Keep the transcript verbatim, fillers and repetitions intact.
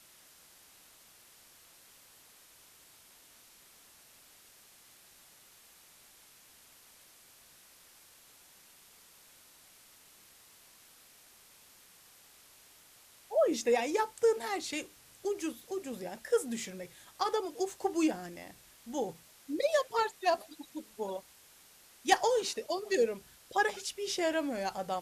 O işte yani yaptığın her şey ucuz ucuz yani kız düşürmek. Adamın ufku bu yani. Bu. Ne yaparsa yapsın ufuk bu. Ya o işte onu diyorum. Para hiçbir işe yaramıyor ya adam.